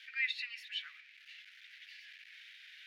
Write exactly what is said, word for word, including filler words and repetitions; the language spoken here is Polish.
Tego jeszcze nie słyszałem.